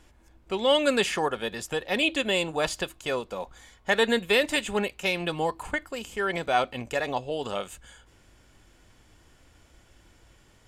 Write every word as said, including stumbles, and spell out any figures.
The long and the short of it is that any domain west of Kyoto had an advantage when it came to more quickly hearing about and getting a hold of